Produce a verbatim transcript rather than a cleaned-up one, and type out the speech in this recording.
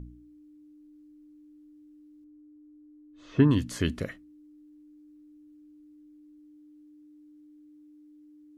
死について。